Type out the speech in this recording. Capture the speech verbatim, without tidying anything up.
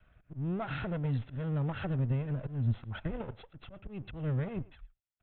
ما حدا بيستغلنا، ما حدا بيضايقنا الا اذا سمحنا له. اتس وات وي توليريت.